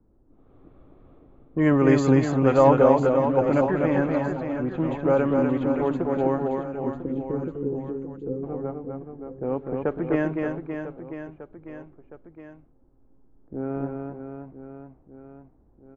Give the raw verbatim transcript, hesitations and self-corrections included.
You can release, release and let all go. Open up your hands, reach and spread them, and reach them towards the floor. Go, push up again, push up again, push up again, push up again. Good, good, good, good.